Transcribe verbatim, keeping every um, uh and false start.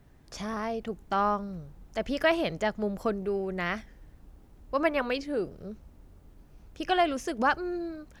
ใช่ถูกต้องแต่พี่ก็เห็นจากมุมคนดูนะว่ามันยังไม่ถึงพี่ก็เลยรู้สึกว่าอืม